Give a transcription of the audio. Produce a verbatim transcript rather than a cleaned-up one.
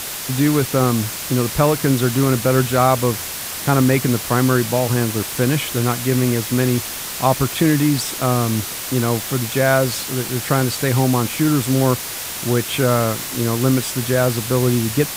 to do with, um, you know, the Pelicans are doing a better job of kind of making the primary ball handler finish. They're not giving as many opportunities, um, you know, for the Jazz. They're trying to stay home on shooters more, which, uh, you know, limits the Jazz ability to get